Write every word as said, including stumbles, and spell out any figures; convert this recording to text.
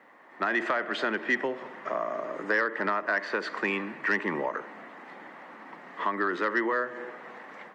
ninety-five percent of people uh, there cannot access clean drinking water. Hunger is everywhere.